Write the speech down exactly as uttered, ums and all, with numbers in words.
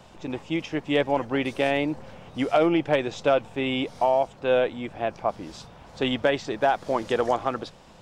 In the future, if you ever want to breed again, you only pay the stud fee after you've had puppies. So you basically at that point get a one hundred percent